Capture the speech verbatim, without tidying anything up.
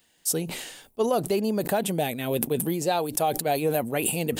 But look, they need McCutchen back now with with Reese out. We talked about, you know, that right-handed